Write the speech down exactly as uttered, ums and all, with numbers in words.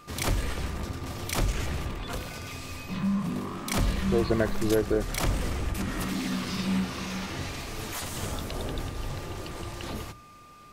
There's an X P right there.